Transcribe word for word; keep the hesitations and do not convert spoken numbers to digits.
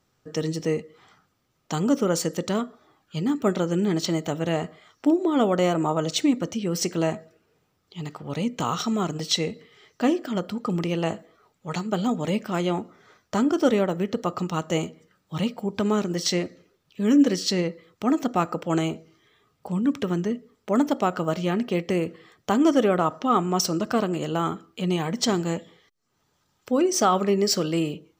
தெரிஞ்சுது. தங்கத்துறை செத்துட்டா என்ன பண்ணுறதுன்னு நினச்சனே தவிர பூமாலை உடையார் மாவ லட்சுமியை பற்றி யோசிக்கலை. எனக்கு ஒரே தாகமாக இருந்துச்சு. கை காலை தூக்க முடியலை. உடம்பெல்லாம் ஒரே காயம். தங்கத்துறையோட வீட்டு பக்கம் பார்த்தேன். ஒரே கூட்டமாக இருந்துச்சு. எழுந்திருச்சு பணத்தை பார்க்க போனேன். கொண்டுபிட்டு வந்து பணத்தை பார்க்க வரியான்னு கேட்டு தங்கத்துறையோட அப்பா அம்மா சொந்தக்காரங்க எல்லாம் என்னை அடித்தாங்க. போய் சாவடின்னு சொல்லி